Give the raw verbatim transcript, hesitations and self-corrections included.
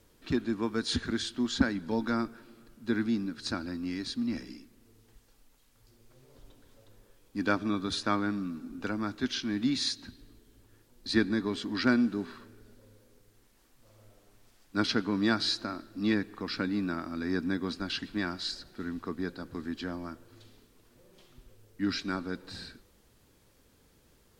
kiedy wobec Chrystusa i Boga drwin wcale nie jest mniej. Niedawno dostałem dramatyczny list z jednego z urzędów naszego miasta, nie Koszalina, ale jednego z naszych miast, w którym kobieta powiedziała: już nawet